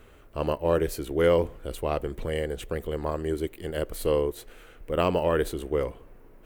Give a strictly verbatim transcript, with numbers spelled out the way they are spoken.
I'm an artist as well. That's why I've been playing and sprinkling my music in episodes. But I'm an artist as well.